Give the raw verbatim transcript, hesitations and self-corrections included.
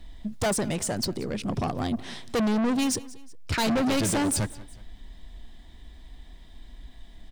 doesn't make sense with the original plotline. The new movies kind of make sense.